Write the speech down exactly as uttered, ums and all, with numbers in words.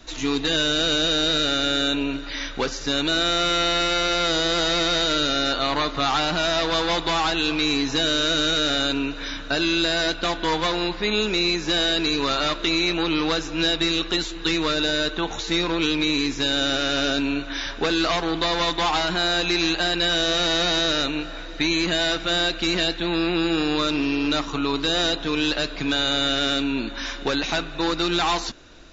يسجدان والسماء رفعها ووضع الميزان ألا تطغوا في الميزان وأقيموا الوزن بالقسط ولا تخسروا الميزان والأرض وضعها للأنام فيها فاكهة والنخل ذات الأكمام والحب ذو العصف